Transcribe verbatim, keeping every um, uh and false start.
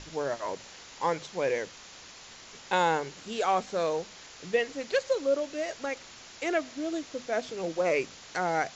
world on Twitter. Um, he also vented just a little bit, like in a really professional way, uh,